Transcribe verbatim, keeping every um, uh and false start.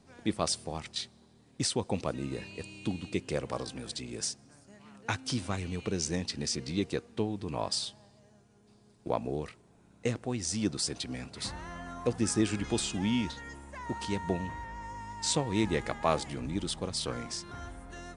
me faz forte e sua companhia é tudo que quero para os meus dias. Aqui vai o meu presente nesse dia que é todo nosso. O amor é a poesia dos sentimentos, é o desejo de possuir o que é bom. Só ele é capaz de unir os corações.